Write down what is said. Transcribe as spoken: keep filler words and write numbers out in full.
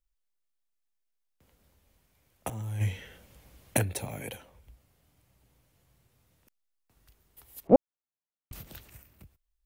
I am tired.